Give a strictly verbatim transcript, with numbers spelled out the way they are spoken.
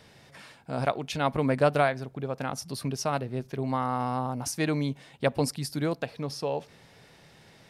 Hra určená pro Mega Drive z roku devatenáct set osmdesát devět, kterou má na svědomí japonský studio Technosoft.